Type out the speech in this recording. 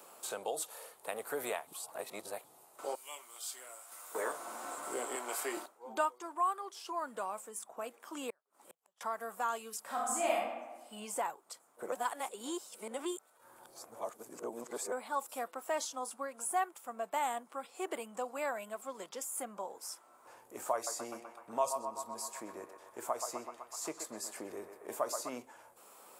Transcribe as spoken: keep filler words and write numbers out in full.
Symbols. Tanya Kriviak, nice exact. Well, numbness, yeah. Where? Yeah, in the feet. Doctor Ronald Schorndorf is quite clear. If the charter values comes in, he's out. Healthcare professionals were exempt from a ban prohibiting the wearing of religious symbols. If I see Muslims mistreated, if I see Sikhs mistreated, if I see